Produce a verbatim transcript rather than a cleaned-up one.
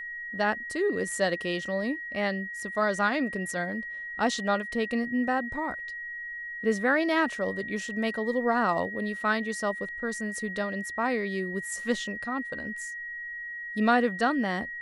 That, too, is said occasionally, and, so far as I am concerned, I should not have taken it in bad part. It is very natural that you should make a little row when you find yourself with persons who don't inspire you with sufficient confidence. You might have done that